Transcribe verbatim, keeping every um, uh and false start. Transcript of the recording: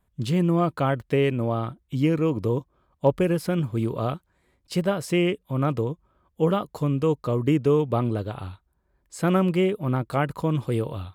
ᱡᱮ ᱱᱚᱣᱟ ᱠᱟᱨᱰ ᱛᱮ ᱱᱚᱣᱟ ᱤᱭᱟᱹ ᱨᱳᱜᱽ ᱫᱚ ᱚᱯᱟᱨᱮᱥᱚᱱ ᱦᱩᱭᱩᱜᱼᱟ ᱪᱮᱫᱟᱜ ᱥᱮ ᱚᱱᱟ ᱫᱚ ᱚᱲᱟᱜ ᱠᱷᱚᱱ ᱫᱚ ᱠᱟᱹᱣᱰᱤ ᱫᱚ ᱵᱟᱝ ᱞᱟᱜᱟᱜᱼᱟ ᱾ ᱥᱟᱱᱟᱢ ᱜᱮ ᱚᱱᱟ ᱠᱟᱨᱰ ᱠᱷᱚᱱ ᱦᱳᱭᱳᱜᱼᱟ ᱾